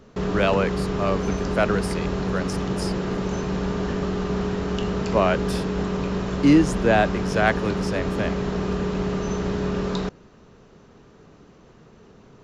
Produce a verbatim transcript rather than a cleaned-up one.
relics of the Confederacy, for instance. But is that exactly the same thing?